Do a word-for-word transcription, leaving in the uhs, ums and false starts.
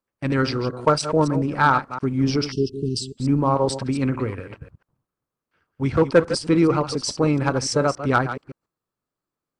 and there is a request form in the app for users to request new models to be integrated. We hope that this video helps explain how to set up the I P